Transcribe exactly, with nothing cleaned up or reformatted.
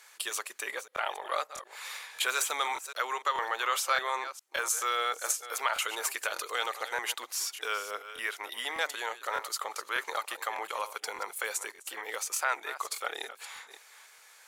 ki az, aki téged támogat. És ezzel szemben Európában, Magyarországon ez, ez, ez máshogy néz ki, tehát olyanoknak nem is tudsz uh, írni e-mailt, vagy olyanokkal nem tudsz kontaktba lépni, akik amúgy alapvetően nem fejezték ki még azt a szándékot felé.